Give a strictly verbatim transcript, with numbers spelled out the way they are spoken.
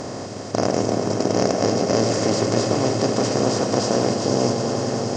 É, é difícil, principalmente depois que você percebe que